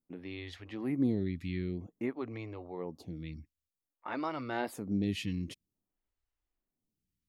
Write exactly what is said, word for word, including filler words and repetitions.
of these, would you leave me a review? It would mean the world to me. I'm on a massive mission to